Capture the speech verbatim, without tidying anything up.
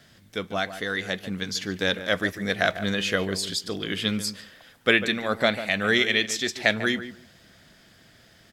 the Black Fairy had convinced her that everything that happened in the show was just delusions, but it didn't work on Henry, and it's just Henry